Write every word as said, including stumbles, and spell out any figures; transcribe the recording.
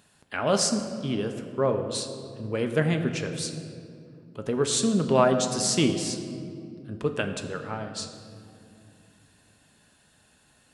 Alice and Edith rose and waved their handkerchiefs, but they were soon obliged to cease and put them to their eyes.